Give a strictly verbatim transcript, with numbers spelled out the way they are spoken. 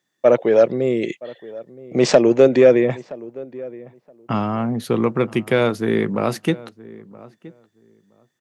para cuidar mi, mi salud del día a día. Ah, ¿y solo practicas eh, básquet?